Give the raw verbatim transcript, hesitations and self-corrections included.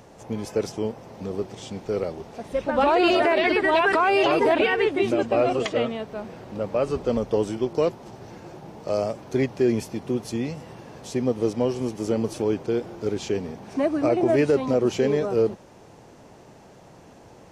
в Министерство на вътрешните работи. Кой лидер? Кой лидер? На базата, на базата на този доклад а, трите институции ще имат възможност да вземат своите решения. Ако видят нарушения,